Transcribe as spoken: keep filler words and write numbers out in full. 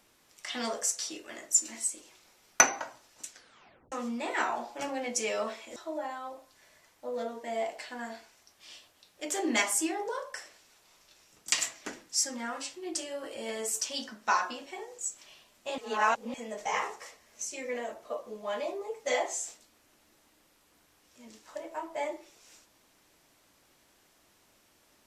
kind of looks cute when it's messy. So now, what I'm going to do is pull out a little bit, kind of, it's a messier look. So now what you're going to do is take bobby pins and bobby in the back. So you're going to put one in like this and put it up in.